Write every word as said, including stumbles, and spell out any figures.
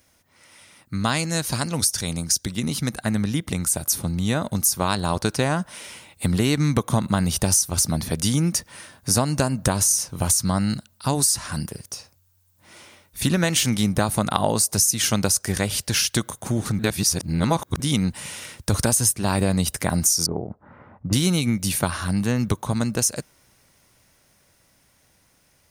Meine Verhandlungstrainings beginne ich mit einem Lieblingssatz von mir, und zwar lautet er: Im Leben bekommt man nicht das, was man verdient, sondern das, was man aushandelt. Viele Menschen gehen davon aus, dass sie schon das gerechte Stück Kuchen der noch verdienen, doch das ist leider nicht ganz so. Diejenigen, die verhandeln, bekommen das